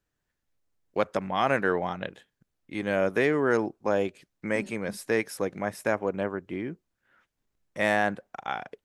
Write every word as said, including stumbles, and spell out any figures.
what the monitor wanted. You know, they were like making mistakes like my staff would never do. And I,